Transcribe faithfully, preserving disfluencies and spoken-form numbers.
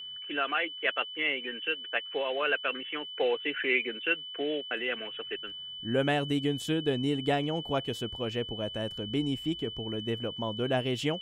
kilomètres qui appartient à Egan Sud. Fait qu'il faut avoir la permission de passer chez Egan Sud pour aller à Mont-Sir-Pléthune. Le maire d'Egan Sud, Neil Gagnon, croit que ce projet pourrait être bénéfique pour le développement de la région.